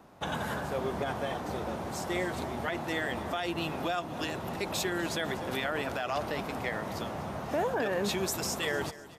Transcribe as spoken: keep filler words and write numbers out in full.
So we've got that. So the stairs will be right there, inviting, well-lit pictures, everything. We already have that all taken care of. So good. Choose the stairs.